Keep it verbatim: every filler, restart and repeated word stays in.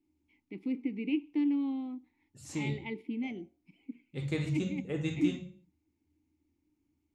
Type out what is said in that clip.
Te fuiste directo a lo, sí. al, al final. Es que es distinto. Es distinto.